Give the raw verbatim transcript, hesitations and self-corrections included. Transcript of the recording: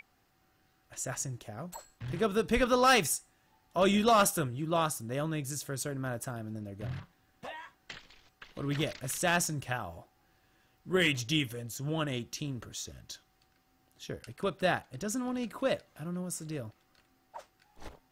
Assassin cow? Pick up the pick up the lives! Oh, you lost them. You lost them. They only exist for a certain amount of time and then they're gone. What do we get? Assassin cowl. Rage defense one hundred eighteen percent. Sure, equip that. It doesn't want to equip. I don't know what's the deal.